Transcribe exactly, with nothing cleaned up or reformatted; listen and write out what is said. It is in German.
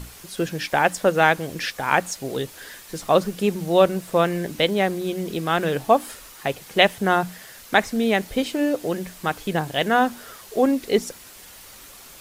zwischen Staatsversagen und Staatswohl. Es ist rausgegeben worden von Benjamin Emanuel Hoff, Heike Kleffner, Maximilian Pichel und Martina Renner und ist